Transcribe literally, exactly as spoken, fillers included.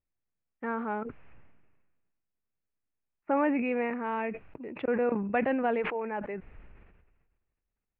हाँ हाँ, समझ गई मैं। हाँ, छोटे बटन वाले फोन आते थे।